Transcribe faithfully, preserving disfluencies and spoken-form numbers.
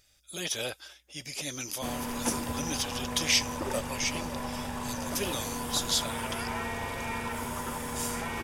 Later, he became involved with limited edition publishing and the Villon Society.